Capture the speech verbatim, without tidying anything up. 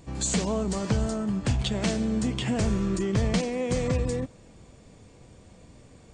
Sormadan kendi kendine